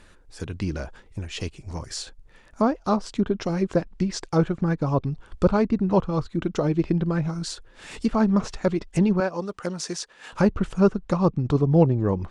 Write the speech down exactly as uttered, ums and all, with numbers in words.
said Adela in a shaking voice. "I asked you to drive that beast out of my garden, but I did not ask you to drive it into my house. If I must have it anywhere on the premises, I prefer the garden to the morning room."